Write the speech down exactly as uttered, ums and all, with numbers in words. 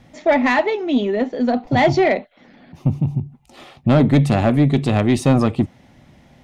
for having me. This is a pleasure. No, good to have you. Good to have you. Sounds like you've